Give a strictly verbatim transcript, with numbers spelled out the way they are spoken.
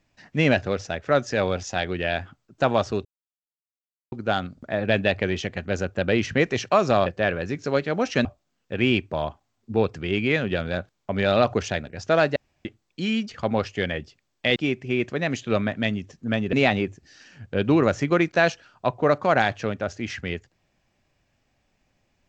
Németország, Franciaország ugye tavasz óta lockdown rendelkezéseket vezette be ismét, és azzal tervezik, szóval hogyha most jön répa bot végén, ugye, ami a lakosságnak ezt eladja, így, ha most jön egy egy-két hét, vagy nem is tudom mennyit, mennyire, néhány hét durva szigorítás, akkor a karácsonyt azt ismét